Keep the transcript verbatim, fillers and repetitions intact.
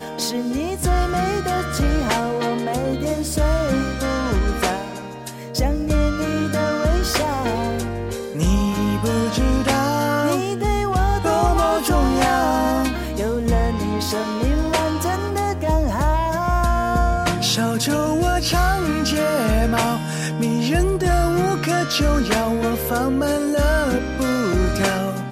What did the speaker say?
是你最美的记号，我每天睡不着，想念你的微笑。你不知道你对我多么重要，有了你生命完整的刚好。小酒窝长睫毛，迷人的无可救药，我放慢了步调。